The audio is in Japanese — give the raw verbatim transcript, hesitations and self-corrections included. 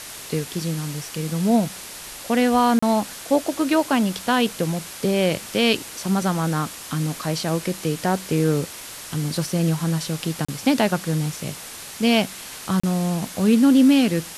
という記事なんですけれども、これはあの広告業界に行きたいって思ってでさまざまなあの会社を受けていたっていうあの女性にお話を聞いたんですね。大学よねん生で、あのお祈りメールっ